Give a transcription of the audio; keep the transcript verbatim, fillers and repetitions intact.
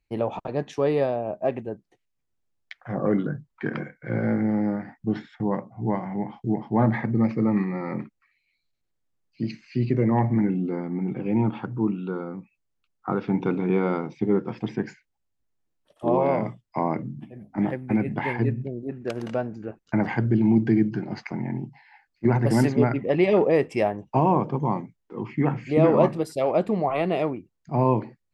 لو حاجات شوية أجدد. هقول لك. آه بص، هو هو هو هو, هو انا بحب مثلا، آه، في في كده نوع من ال من الاغاني انا بحبه، ال- عارف انت اللي هي سيجرت افتر سكس. و آه آه بحب انا بحب انا جدا بحب جدا جدا الباند ده. انا بحب المود ده جدا اصلا يعني. في واحده كمان بس اسمها، بيبقى ليه أوقات يعني. اه طبعا. وفي واحد في ليه بقى أوقات، واحد- بس أوقاته معينة قوي. اه